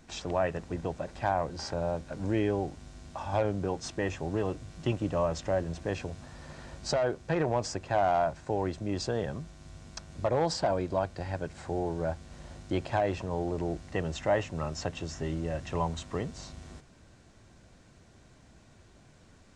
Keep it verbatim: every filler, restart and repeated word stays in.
The way that we built that car was uh, a real home-built special, real dinky-die Australian special. So Peter wants the car for his museum, but also he'd like to have it for uh, the occasional little demonstration runs, such as the uh, Geelong Sprints.